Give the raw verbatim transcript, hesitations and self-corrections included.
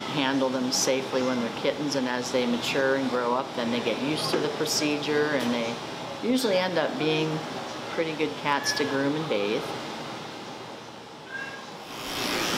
handle them safely when they're kittens, and as they mature and grow up, then they get used to the procedure, and they usually end up being pretty good cats to groom and bathe.